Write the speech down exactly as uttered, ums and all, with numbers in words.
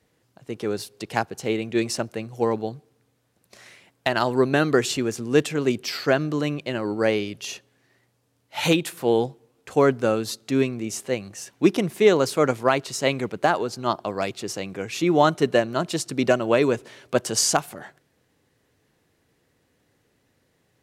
I think it was decapitating, doing something horrible. And I'll remember she was literally trembling in a rage, hateful toward those doing these things. We can feel a sort of righteous anger, but that was not a righteous anger. She wanted them not just to be done away with, but to suffer.